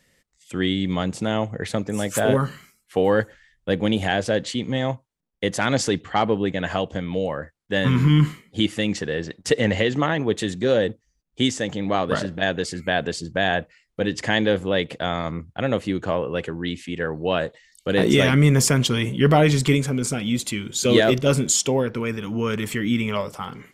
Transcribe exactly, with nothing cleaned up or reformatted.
three months now or something like that. Four. Four. Like when he has that cheat meal, it's honestly probably going to help him more than mm-hmm. he thinks it is to, in his mind, which is good. He's thinking, wow, this right. is bad. This is bad. This is bad. But it's kind of like, um, I don't know if you would call it like a refeed or what, but it's uh, yeah, like, I mean, essentially your body's just getting something it's not used to. So yep. it doesn't store it the way that it would if you're eating it all the time.